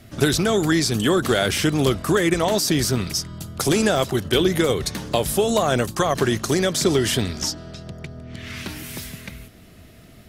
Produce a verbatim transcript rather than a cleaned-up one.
There's no reason your grass shouldn't look great in all seasons. Clean up with Billy Goat, a full line of property cleanup solutions.